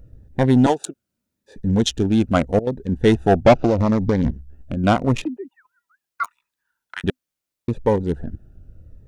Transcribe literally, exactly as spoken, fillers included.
Having no in which to leave my old and faithful buffalo hunter Brigham, and not wishing to dispose of him.